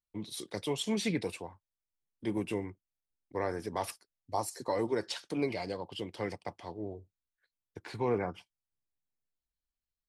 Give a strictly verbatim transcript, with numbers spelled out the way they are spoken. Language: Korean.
좀, 수- 그러니까 좀 숨쉬기 더 좋아. 그리고 좀, 뭐라 해야 되지? 마스크, 마스크가 얼굴에 착 붙는 게 아니어갖고 좀 덜 답답하고, 그거를 내가,